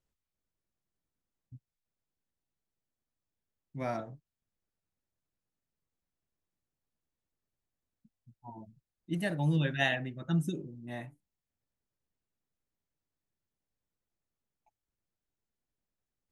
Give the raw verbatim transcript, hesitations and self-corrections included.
Và ít nhất là có người về mình có tâm sự nghe.